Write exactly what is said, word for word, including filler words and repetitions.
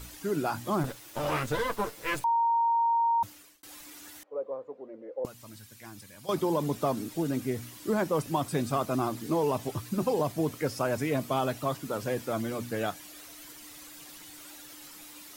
Kyllä, on se. On se joku... Tuleekohan sukunimi olettamisesta käänserejä? Voi tulla, mutta kuitenkin yksitoista matsin saatana nolla, nolla putkessa ja siihen päälle kaksikymmentäseitsemän minuuttia. Ja